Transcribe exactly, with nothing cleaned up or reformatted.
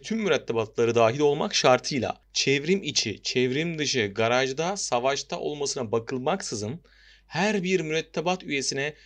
tüm mürettebatları dahil olmak şartıyla çevrim içi, çevrim dışı, garajda, savaşta olmasına bakılmaksızın her bir mürettebat üyesine